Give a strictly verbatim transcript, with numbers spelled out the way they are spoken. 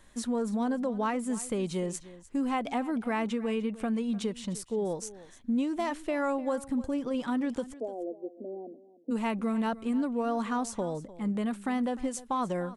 was one of the wisest sages who had ever graduated from the Egyptian schools, knew that Pharaoh was completely under the thrall of this man, who had grown up in the royal household and been a friend of his father